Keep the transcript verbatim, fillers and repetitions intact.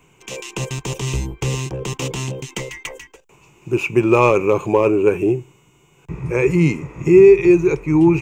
Bismillah ar-Rahman ar-Rahim. Uh, E. A is accused